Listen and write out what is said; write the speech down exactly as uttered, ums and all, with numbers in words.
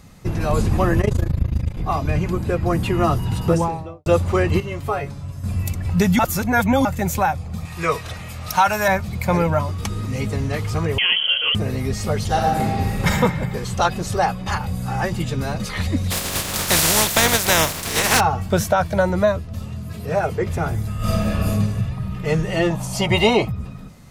I was the corner Nathan. Oh man, he whipped that boy in two rounds. Busted wow. his nose up quick. He didn't even fight. Did you have no nothing slap? No. How did that come around? Nathan neck, somebody and he just started slapping me. Stockton slap. I didn't teach him that. He's world famous now. Yeah. Put Stockton on the map. Yeah, big time. And and C B D.